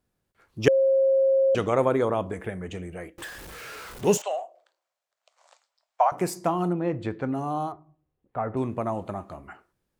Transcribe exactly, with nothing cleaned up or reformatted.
जय गौरवारी और आप देख रहे हैं मेजरली राइट। दोस्तों, पाकिस्तान में जितना कार्टून पना उतना कम है।